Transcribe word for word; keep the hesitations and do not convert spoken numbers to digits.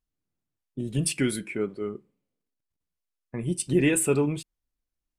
ilginç gözüküyordu. Hani hiç geriye sarılmış